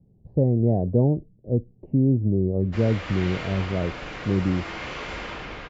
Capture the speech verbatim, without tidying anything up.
saying, yeah, don't accuse me or judge me as like maybe